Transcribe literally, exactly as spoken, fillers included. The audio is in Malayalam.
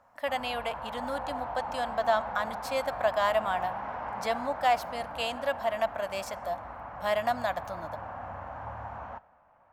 ഘടനയുടെ ഇരുന്നൂറ്റി മുപ്പത്തി ഒൻപതാം അനുച്ഛേദ പ്രകാരമാണ് ജമ്മു കാശ്മീർ കേന്ദ്രഭരണ പ്രദേശത്ത് ഭരണം നടത്തുന്നത്.